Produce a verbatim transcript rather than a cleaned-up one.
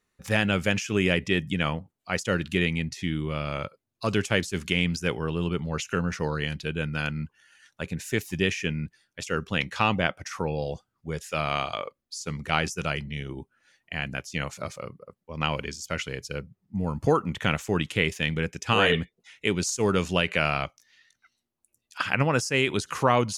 then eventually I did, you know, I started getting into uh, other types of games that were a little bit more skirmish oriented. And then like in fifth edition, I started playing Combat Patrol with uh, some guys that I knew. And that's, you know, a, a, well, nowadays, especially, it's a more important kind of forty K thing. But at the time, right. It was sort of like a, I don't want to say it was crowd,